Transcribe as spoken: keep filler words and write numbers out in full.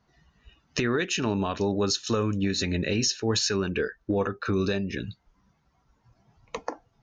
The original model was flown using an Ace four-cylinder, water-cooled engine.